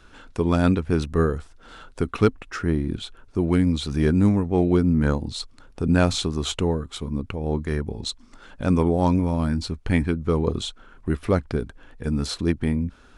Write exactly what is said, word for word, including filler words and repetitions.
the land of his birth, the clipped trees, the wings of the innumerable windmills, the nests of the storks on the tall gables, and the long lines of painted villas reflected in the sleeping